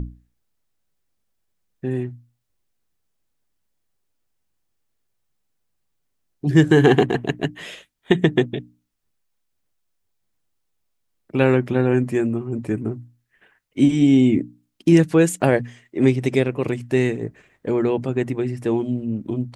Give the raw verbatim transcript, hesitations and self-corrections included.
Sí. Claro, claro, entiendo, entiendo. Y, y después, a ver, me dijiste que recorriste Europa, ¿qué tipo hiciste un, un